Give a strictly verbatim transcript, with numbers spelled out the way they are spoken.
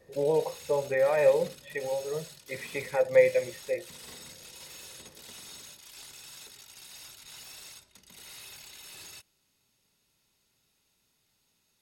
walked down the aisle, she wondered if she had made a mistake.